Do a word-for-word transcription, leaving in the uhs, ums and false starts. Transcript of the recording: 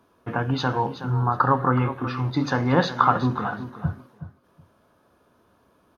eta gisako makroproiektu suntsitzaileez jardutean.